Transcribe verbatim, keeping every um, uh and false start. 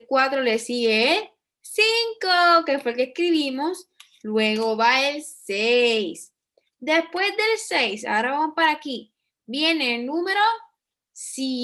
cuatro le sigue el cinco, que fue el que escribimos. Luego va el seis. Después del seis, ahora vamos para aquí. Viene el número siete.